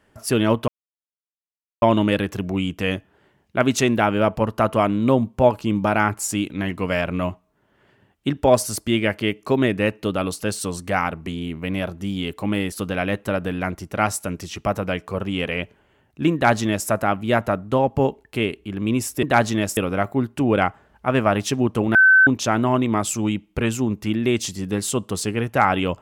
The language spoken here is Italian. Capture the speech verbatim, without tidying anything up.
azioni autonome e retribuite. La vicenda aveva portato a non pochi imbarazzi nel governo. Il Post spiega che, come detto dallo stesso Sgarbi venerdì e come esto della lettera dell'antitrust anticipata dal Corriere, l'indagine è stata avviata dopo che il Ministero della Cultura aveva ricevuto una denuncia anonima sui presunti illeciti del sottosegretario